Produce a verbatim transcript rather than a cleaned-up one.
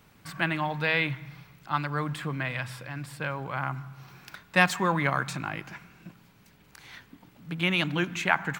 spending all day on the road to Emmaus. And so um, that's where we are tonight. Beginning in Luke chapter